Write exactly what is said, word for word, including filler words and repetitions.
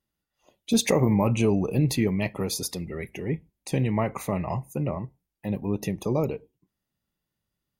Just drop a module into your macro system directory, turn your microphone off and on, and it will attempt to load it.